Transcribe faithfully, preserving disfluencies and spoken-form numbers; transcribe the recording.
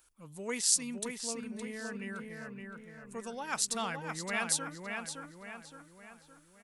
A voice seemed to float in the air near him. For the last time, will you answer?